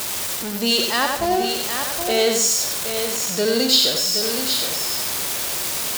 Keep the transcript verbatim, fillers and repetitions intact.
The apple, the apple is, is delicious. delicious.